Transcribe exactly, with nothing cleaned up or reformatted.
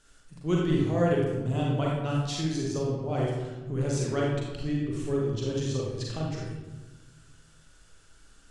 It would be hard if the man might not choose his own wife, who has the right to plead before the judges of his country.